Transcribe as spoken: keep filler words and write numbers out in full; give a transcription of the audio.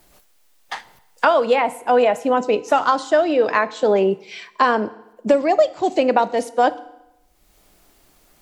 Oh, yes. Oh, yes. He wants me. So I'll show you actually. Um, the really cool thing about this book